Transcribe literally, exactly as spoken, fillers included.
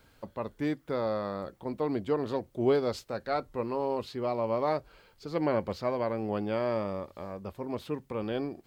El partit eh, contra el Migjorn és el cuer destacat, però no s'hi va a la badar. La setmana passada varen guanyar eh, de forma sorprenent